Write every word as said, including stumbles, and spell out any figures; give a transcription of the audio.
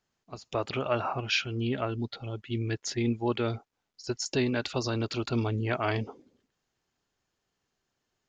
Als Badr al-Harschani al-Mutarabbi Mäzen wurde, setzte in etwa seine dritte Manier ein.